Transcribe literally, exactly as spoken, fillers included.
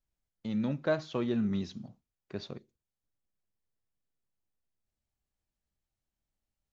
y nunca soy el mismo. ¿Qué soy?